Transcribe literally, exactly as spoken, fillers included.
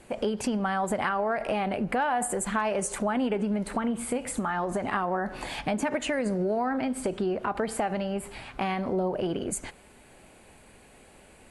eighteen miles an hour, and gusts as high as twenty to even twenty-six miles an hour. And temperature is warm and sticky, upper seventies and low eighties.